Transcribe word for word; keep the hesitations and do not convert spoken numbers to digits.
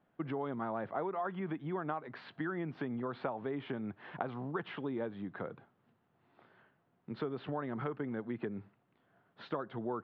joy in my life, I would argue that you are not experiencing your salvation as richly as you could. And so this morning, I'm hoping that we can start to work